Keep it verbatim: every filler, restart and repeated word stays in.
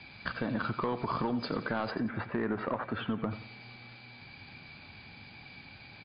in goedkope grond elkaars investeerders af te snoepen.